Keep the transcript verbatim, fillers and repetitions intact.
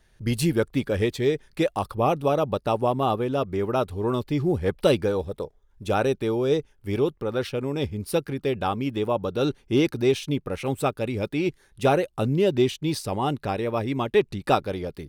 બીજી વ્યક્તિ કહે છે કે, અખબાર દ્વારા બતાવવામાં આવેલા બેવડા ધોરણોથી હું હેબતાઈ ગયો હતો, જ્યારે તેઓએ વિરોધ પ્રદર્શનોને હિંસક રીતે ડામી દેવા બદલ એક દેશની પ્રશંસા કરી હતી, જ્યારે અન્ય દેશની સમાન કાર્યવાહી માટે ટીકા કરી હતી.